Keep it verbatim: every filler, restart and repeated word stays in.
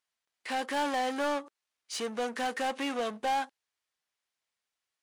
卡卡来咯，先帮卡卡配完吧。